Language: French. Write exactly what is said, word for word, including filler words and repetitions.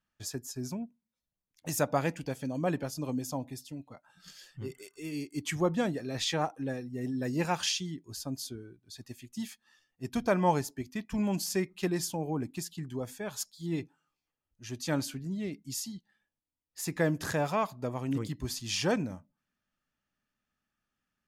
cette saison. Et ça paraît tout à fait normal et personne ne remet ça en question, quoi. Mmh. Et, et, et tu vois bien, il y a la, la, y a la hiérarchie au sein de, ce, de cet effectif est totalement respectée. Tout le monde sait quel est son rôle et qu'est-ce qu'il doit faire. Ce qui est, je tiens à le souligner ici, c'est quand même très rare d'avoir une oui. équipe aussi jeune